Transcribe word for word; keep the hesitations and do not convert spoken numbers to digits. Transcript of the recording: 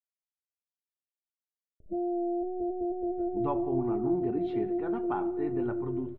Dopo una lunga ricerca da parte della produzione